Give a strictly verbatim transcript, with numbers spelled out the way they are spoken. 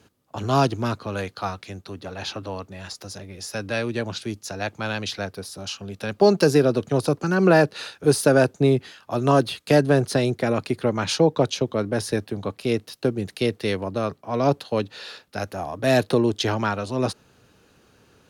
A nagy Macaulay Culkin tudja lesodorni ezt az egészet, de ugye most viccelek, mert nem is lehet összehasonlítani. Pont ezért adok nyolcat, mert nem lehet összevetni a nagy kedvenceinkkel, akikről már sokat-sokat beszéltünk a két, több mint két év alatt, hogy tehát a Bertolucci, ha már az olasz